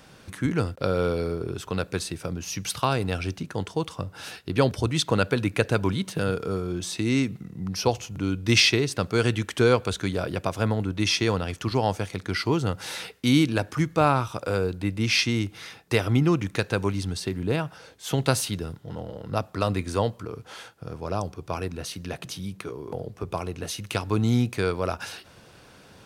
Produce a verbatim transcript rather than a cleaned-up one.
Euh, ce qu'on appelle ces fameux substrats énergétiques, entre autres, eh bien, on produit ce qu'on appelle des catabolites. Euh, c'est une sorte de déchet, c'est un peu réducteur parce qu'il n'y a, a pas vraiment de déchets, on arrive toujours à en faire quelque chose. Et la plupart euh, des déchets terminaux du catabolisme cellulaire sont acides. On en a plein d'exemples. Euh, voilà, on peut parler de l'acide lactique, on peut parler de l'acide carbonique, euh, voilà.